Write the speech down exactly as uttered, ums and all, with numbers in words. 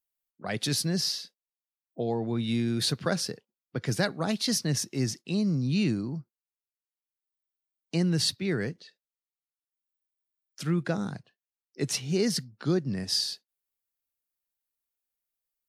righteousness, or will you suppress it? Because that righteousness is in you, in the Spirit, through God. It's His goodness